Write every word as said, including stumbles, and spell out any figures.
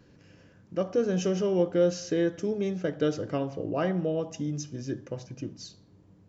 doctors and social workers say two main factors account for why more teens visit prostitutes